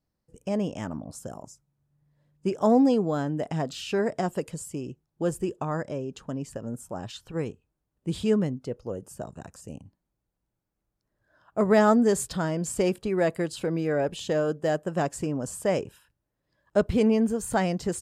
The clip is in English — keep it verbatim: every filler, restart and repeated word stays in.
any animal cells. The only one that had sure efficacy was the R A twenty-seven slash three, the human diploid cell vaccine. Around this time, safety records from Europe showed that the vaccine was safe. Opinions of scientists